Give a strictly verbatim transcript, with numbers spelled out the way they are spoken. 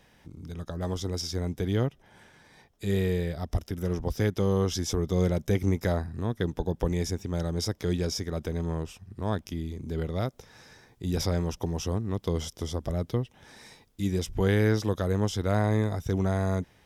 de lo que hablamos en la sesión anterior, eh, a partir de los bocetos y sobre todo de la técnica, ¿no? Que un poco poníais encima de la mesa, que hoy ya sí que la tenemos, ¿no? Aquí de verdad, y ya sabemos cómo son, ¿no? Todos estos aparatos. Y después lo que haremos será hacer una